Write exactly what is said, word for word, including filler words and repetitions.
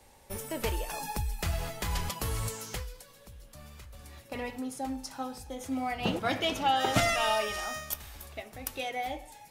the video. Gonna make me some toast this morning. Birthday toast, so you know, can't forget it.